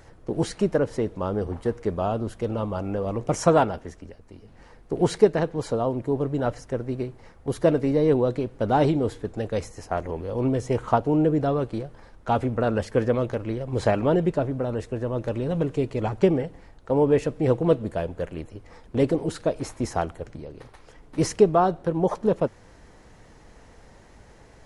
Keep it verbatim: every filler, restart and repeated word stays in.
तो उसकी तरफ से इत्माम हुज्जत के बाद उसके ना मानने वालों पर सज़ा नाफिज की जाती है। तो उसके तहत वो सज़ा उनके ऊपर भी नाफिज कर दी गई। उसका नतीजा ये हुआ कि इब्तदा ही में उस फितने का इस्तिसाल हो गया। उनमें से एक खातून ने भी दावा किया, काफ़ी बड़ा लश्कर जमा कर लिया, मुसलमान ने भी काफ़ी बड़ा लश्कर जमा कर लिया था, बल्कि एक इलाके में कमोबेश अपनी हुकूमत भी कायम कर ली थी, लेकिन उसका इस्तिसाल कर दिया गया। इसके बाद फिर मुख्तलिफ